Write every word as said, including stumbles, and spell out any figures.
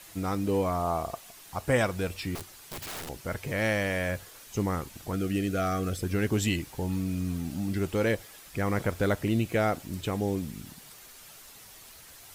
andando a, a perderci, perché insomma quando vieni da una stagione così con un giocatore che ha una cartella clinica diciamo